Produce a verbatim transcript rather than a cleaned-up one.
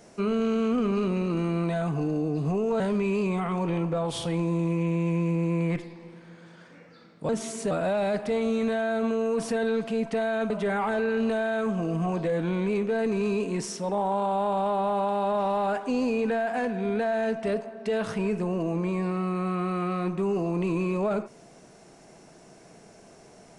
إنه هو السميع البصير. وآتينا موسى الكتاب جعلناه هدى لبني إسرائيل ألا تتخذوا من دوني وكيلا